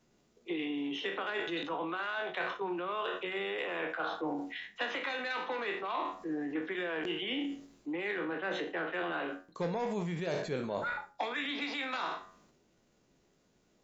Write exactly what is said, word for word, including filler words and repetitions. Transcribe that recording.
Et c'est pareil, j'ai Dorman, Khartoum Nord et euh, Khartoum. Ça s'est calmé un peu maintenant, euh, depuis le midi, mais le matin c'était infernal. Comment vous vivez actuellement? On vit difficilement.